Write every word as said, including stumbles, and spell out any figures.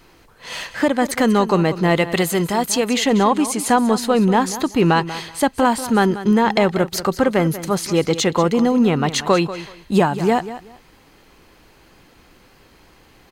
Hrvatska nogometna reprezentacija više ne ovisi samo o svojim nastupima za plasman na Europsko prvenstvo sljedeće godine u Njemačkoj, javlja